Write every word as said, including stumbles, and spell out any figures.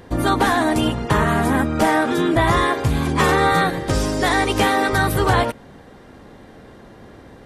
そばにあったんだ。ああ、何か話すわけ